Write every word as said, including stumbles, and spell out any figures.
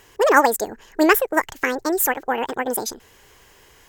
Women always do. We mustn't look to find any sort of order and organization.